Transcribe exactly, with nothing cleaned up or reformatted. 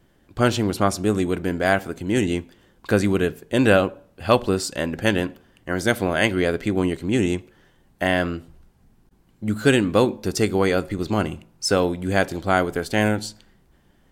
punishing responsibility would have been bad for the community because you would have ended up helpless and dependent and resentful and angry at the people in your community, and you couldn't vote to take away other people's money. So you had to comply with their standards.